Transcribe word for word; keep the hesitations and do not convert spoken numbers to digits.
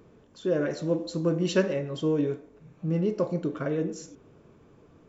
so you're like super~ supervision and also you mainly talking to clients